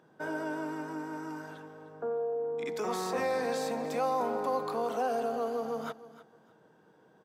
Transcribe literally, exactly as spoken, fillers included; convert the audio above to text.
Y todo se sintió un poco raro.